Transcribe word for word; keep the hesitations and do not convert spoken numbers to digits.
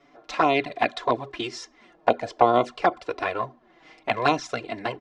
tied at twelve apiece, but Kasparov kept the title. And lastly, in nineteen